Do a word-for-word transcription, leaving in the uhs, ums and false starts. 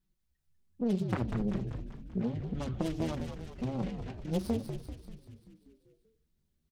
Uma coisa, não sei.